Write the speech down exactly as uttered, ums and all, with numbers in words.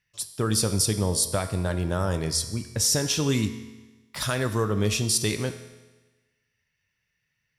thirty-seven Signals back in ninety-nine is we essentially kind of wrote a mission statement